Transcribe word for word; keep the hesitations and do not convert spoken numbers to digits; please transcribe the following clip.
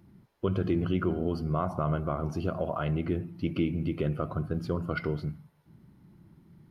Unter den rigorosen Maßnahmen waren sicher auch einige, die gegen die Genfer Konvention verstoßen.